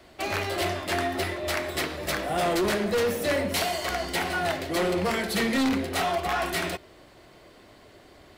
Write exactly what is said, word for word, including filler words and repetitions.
When they say, go marching in,